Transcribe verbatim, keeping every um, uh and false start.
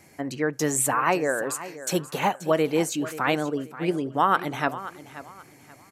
and your desires to get what it is you finally really want and have